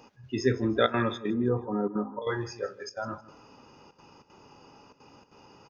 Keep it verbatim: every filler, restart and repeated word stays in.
Aquí se juntaron los heridos con algunos jóvenes y artesanos.